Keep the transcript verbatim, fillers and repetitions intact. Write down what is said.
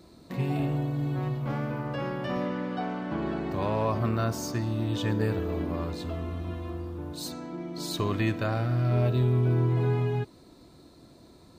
Quem torna-se generosos, solidários,